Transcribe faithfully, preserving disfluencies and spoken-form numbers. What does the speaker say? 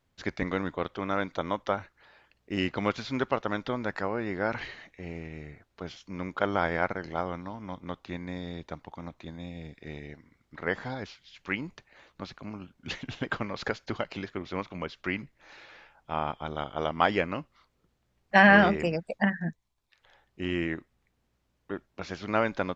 Es que tengo en mi cuarto una ventanota y como este es un departamento donde acabo de llegar, eh, pues nunca la he arreglado, ¿no? No, no tiene, tampoco no tiene eh, reja, es sprint. No sé cómo le, le conozcas tú, aquí les conocemos como sprint a, a la, a la malla, ¿no? Ah, ok, Eh, ok. Ajá. y eh, pues es una ventanota